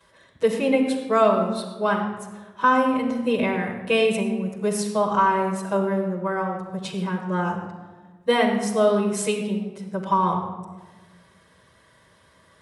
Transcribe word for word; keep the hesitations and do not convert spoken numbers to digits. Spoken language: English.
The phoenix rose once, high into the air, gazing with wistful eyes over the world which he had loved, then slowly sinking to the palm.